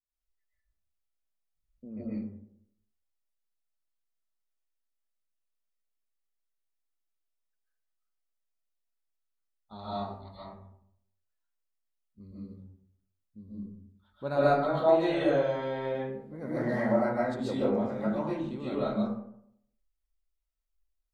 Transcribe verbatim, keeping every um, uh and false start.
Ừ. À, à. Ừ. Ừ. Bên Anh nó có cái ờ, mấy cái ngân hàng mà anh đang sử dụng á, thì nó có cái gì kiểu là nó